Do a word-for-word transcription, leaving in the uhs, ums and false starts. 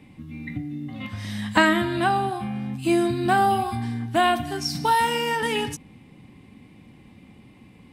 I know, you know that this way leads